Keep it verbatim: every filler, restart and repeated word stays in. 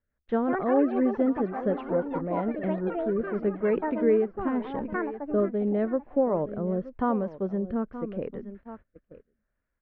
John always resented such reprimand and reproof with a great degree of passion, though they never quarreled unless Thomas was intoxicated.